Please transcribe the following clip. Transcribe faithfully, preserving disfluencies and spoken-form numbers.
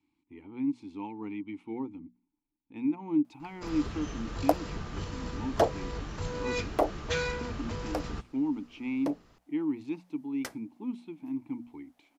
The evidence is already before them, and though entirely circumstantial, in most cases, circumstances form a chain irresistibly conclusive and complete.